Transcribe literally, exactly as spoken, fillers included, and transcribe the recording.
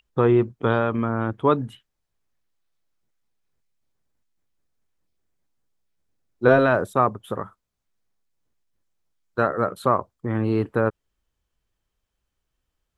طيب آه، ما تودي. لا لا، صعب بصراحة. لا لا، صعب يعني انت.